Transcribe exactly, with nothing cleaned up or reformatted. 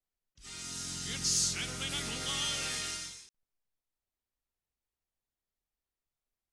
It's Saturday Night Live.